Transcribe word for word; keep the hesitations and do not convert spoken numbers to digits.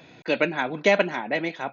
เกิดปัญหาคุณแก้ปัญหาได้ไหมครับ